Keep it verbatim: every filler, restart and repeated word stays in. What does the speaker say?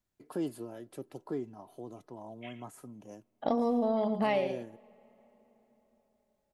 クイズは一応得意な方だとは思いますんで、おー、はい。え